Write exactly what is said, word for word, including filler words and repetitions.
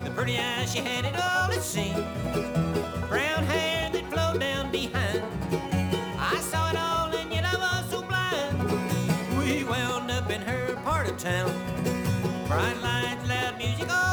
The pretty eyes, she had it all, it seemed. Brown hair that flowed down behind. I saw it all and yet I was so blind. We wound up in her part of town. Bright lights, loud music, all